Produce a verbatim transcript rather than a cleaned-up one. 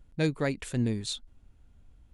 No great for news.